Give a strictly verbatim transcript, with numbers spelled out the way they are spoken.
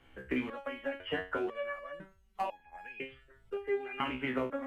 escriure paisatge que ordenaven al revés, de fer una anàlisi del